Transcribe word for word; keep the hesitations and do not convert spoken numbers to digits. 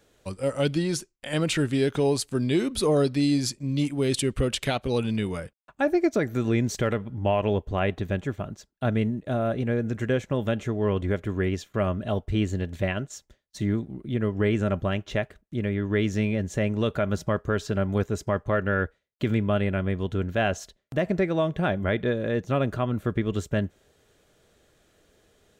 Are, are these amateur vehicles for noobs, or are these neat ways to approach capital in a new way? I think it's like the lean startup model applied to venture funds. I mean, uh, you know, in the traditional venture world, you have to raise from L Ps in advance. So you, you know, raise on a blank check. You know, you're raising and saying, look, I'm a smart person. I'm with a smart partner. Give me money and I'm able to invest. That can take a long time, right? Uh, it's not uncommon for people to spend